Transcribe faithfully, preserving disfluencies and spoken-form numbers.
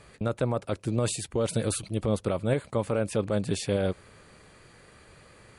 na temat aktywności społecznej osób niepełnosprawnych. Konferencja odbędzie się